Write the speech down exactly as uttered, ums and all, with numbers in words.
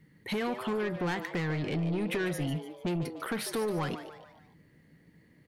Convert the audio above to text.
Pale-colored blackberry in New Jersey named Crystal White.